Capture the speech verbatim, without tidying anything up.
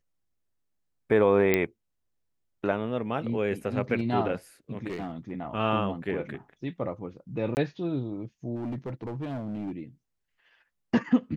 Pero de plano normal o de Incli- estas inclinado, aperturas. Ok. inclinado, inclinado, con Ah, ok, ok. mancuerna, ¿sí? Para fuerza. De resto, es full hipertrofia, un híbrido.